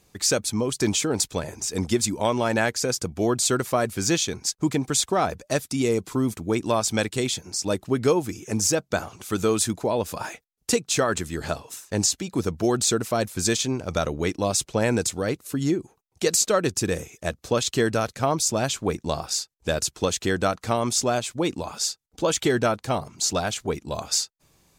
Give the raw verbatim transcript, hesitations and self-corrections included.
accepts most insurance plans, and gives you online access to board-certified physicians who can prescribe F D A-approved weight loss medications like Wegovy and Zepbound for those who qualify. Take charge of your health and speak with a board-certified physician about a weight loss plan that's right for you. Get started today at plushcare.com slash weight loss. That's plushcare.com slash weight loss. plushcare.com slash weight loss.